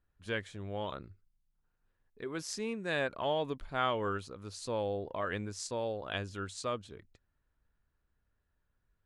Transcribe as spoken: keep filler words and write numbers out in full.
Objection one. It would seem that all the powers of the soul are in the soul as their subject.